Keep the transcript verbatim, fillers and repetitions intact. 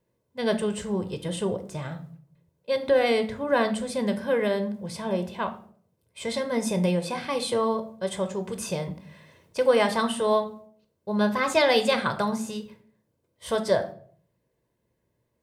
那个住处也就是我家。面对突然出现的客人，我吓了一跳，学生们显得有些害羞而踌躇不前。结果姚香说：“我们发现了一件好东西。”说着，